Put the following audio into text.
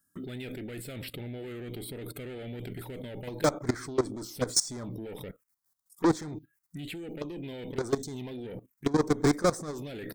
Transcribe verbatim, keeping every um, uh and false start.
планеты бойцам штурмовой роты сорок второго мотопехотного полка пришлось бы совсем плохо. Впрочем, ничего подобного произойти не могло. Пилоты прекрасно знали,